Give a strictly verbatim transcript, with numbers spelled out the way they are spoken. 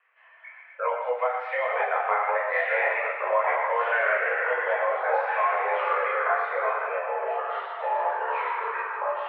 L'occupazione da parte dei genitori correre le numerose storie sull'invasione.